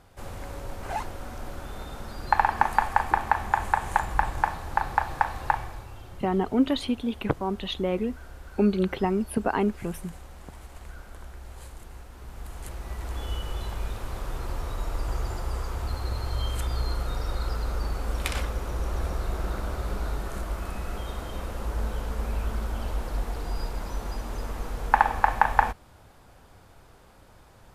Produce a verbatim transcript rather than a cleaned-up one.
Ferner unterschiedlich geformte Schlägel, um den Klang zu beeinflussen.